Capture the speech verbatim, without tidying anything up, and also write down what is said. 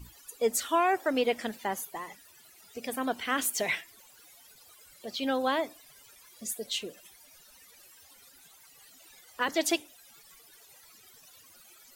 It's hard for me to confess that because I'm a pastor. But you know what? It's the truth. After take